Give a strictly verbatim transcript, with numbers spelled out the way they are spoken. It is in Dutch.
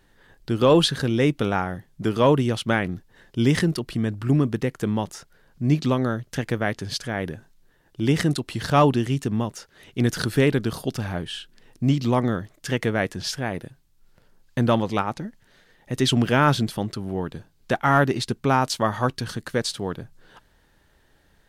De rozige lepelaar, de rode jasmijn, liggend op je met bloemen bedekte mat, niet langer trekken wij ten strijde. Liggend op je gouden rieten mat, in het gevederde grottenhuis, niet langer trekken wij ten strijde. En dan wat later, het is om razend van te worden. De aarde is de plaats waar harten gekwetst worden.